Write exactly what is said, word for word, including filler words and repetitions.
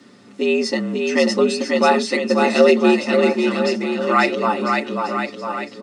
These and these translucent plastic, the L E D, L E D, bright light, bright light, bright light.